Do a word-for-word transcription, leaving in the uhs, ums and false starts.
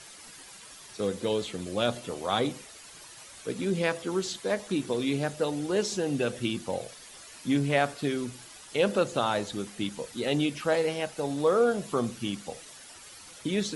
So it goes from left to right. But you have to respect people. You have to listen to people. You have to empathize with people. And you try to have to learn from people. He used to